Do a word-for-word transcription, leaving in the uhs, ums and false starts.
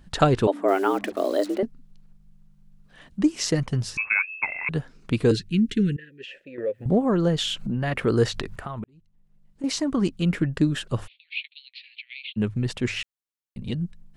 title for an article, isn't it? These sentences because into an atmosphere of more or less naturalistic comedy, they simply introduce a farcical exaggeration of Mister Sh's opinion